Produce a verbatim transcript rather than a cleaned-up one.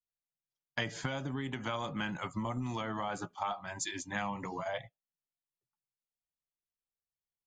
A further redevelopment of modern low-rise apartments is now underway.